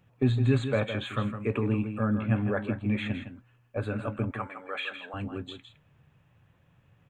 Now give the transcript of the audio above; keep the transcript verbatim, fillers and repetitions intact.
His dispatches from Italy earned him recognition as an up-and-coming Russian language